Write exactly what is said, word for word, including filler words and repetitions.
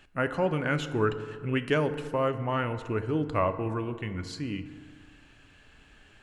I called an escort, and we galloped five miles to a hilltop overlooking the sea.